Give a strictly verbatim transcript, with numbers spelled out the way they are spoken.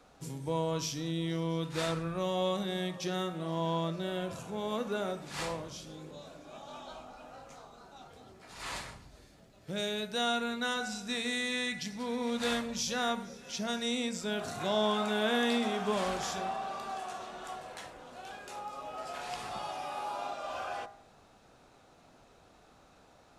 باشی و در راه کنان خودت باشی، پدر نزدیک بود امشب کنیز خانه ای باشه،